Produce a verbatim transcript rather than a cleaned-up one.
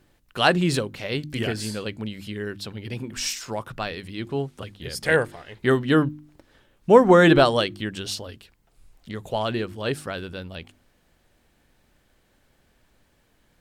glad he's okay because, yes. you know, like when you hear someone getting struck by a vehicle, like yeah, it's terrifying. You're you're more worried about like your just like your quality of life rather than like